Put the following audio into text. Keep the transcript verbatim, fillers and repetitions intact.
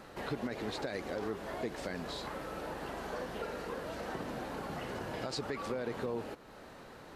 Could make a mistake over a big fence. That's a big vertical.